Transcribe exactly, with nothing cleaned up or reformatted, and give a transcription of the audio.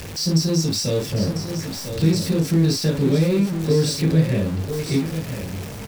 Instances of self-harm. Please feel free to step away or skip ahead.